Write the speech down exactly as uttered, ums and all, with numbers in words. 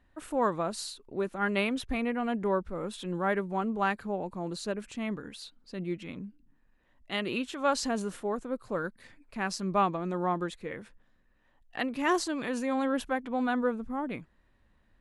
four of us, with our names painted on a doorpost in right of one black hole called a set of chambers, said Eugene. And each of us has the fourth of a clerk, Qasim Baba, in the robber's cave. And Qasim is the only respectable member of the party.